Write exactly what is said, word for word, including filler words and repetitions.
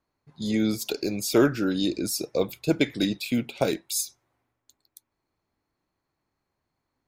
used in surgery is of typically two types.